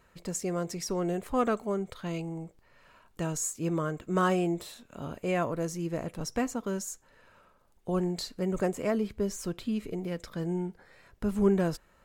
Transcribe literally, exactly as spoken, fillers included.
dass jemand sich so in den Vordergrund drängt, dass jemand meint, er oder sie wäre etwas Besseres. Und wenn du ganz ehrlich bist, so tief in dir drin, bewunderst